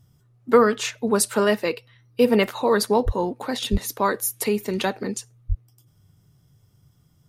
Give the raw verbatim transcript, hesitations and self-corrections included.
Birch was prolific, even if Horace Walpole questioned his part's taste and judgment.